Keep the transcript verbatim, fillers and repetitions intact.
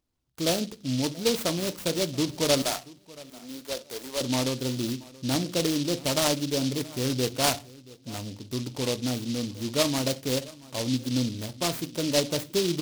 Client ಮೊದಲೇ ಸಮಯಕ್ಕೆ ಸರಿಯಾಗಿ ದುಡ್ಡು ಕೊಡಲ್ಲ. ಈಗ ಡೆಲಿವರ್ ಮಾಡೋದ್ರಲ್ಲಿ ನಮ್ಮ ಕಡೆಯಿಂದ ತಡ ಆಗಿದೆ ಅಂದರೆ ಕೇಳಬೇಕಾ? ನಮ್ಗೆ ದುಡ್ಡು ಕೊಡೋದನ್ನ ಇನ್ನೊಂದು ಯುಗ ಮಾಡೋಕ್ಕೆ ಅವನಿಗೆ ಇನ್ನೊಂದು ನೆಪ ಸಿಕ್ಕಂಗಾಯ್ತಷ್ಟೇ ಇದು.